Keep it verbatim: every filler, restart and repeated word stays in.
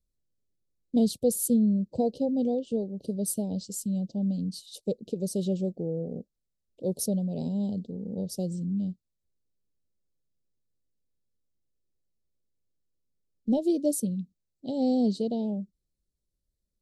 Mas, tipo assim, qual que é o melhor jogo que você acha, assim, atualmente? Tipo, que você já jogou, ou com seu namorado, ou sozinha? Na vida, assim. É, geral.